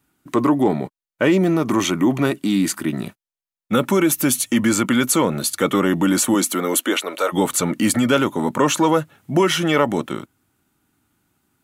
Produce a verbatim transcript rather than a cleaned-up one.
по-другому, а именно дружелюбно и искренне. Напористость и безапелляционность, которые были свойственны успешным торговцам из недалекого прошлого, больше не работают.